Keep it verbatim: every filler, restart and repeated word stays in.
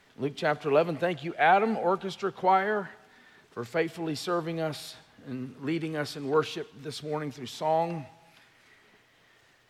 Luke chapter eleven. Thank you, Adam Orchestra Choir, for faithfully serving us and leading us in worship this morning through song.